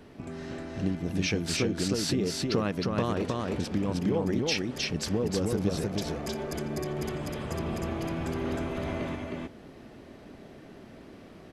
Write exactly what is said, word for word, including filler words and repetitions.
Leaving the show slogan, see it, drive it, buy it, is beyond your reach. It's well worth a visit.